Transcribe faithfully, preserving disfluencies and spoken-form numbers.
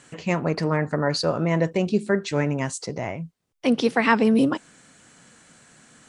I can't wait to learn from her. So Amanda, thank you for joining us today. Thank you for having me.